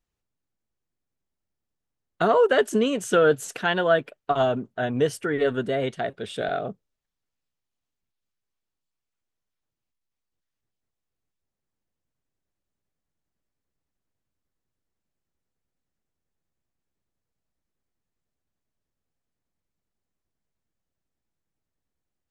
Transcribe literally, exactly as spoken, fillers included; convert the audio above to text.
Oh, that's neat. So it's kind of like um, a mystery of the day type of show.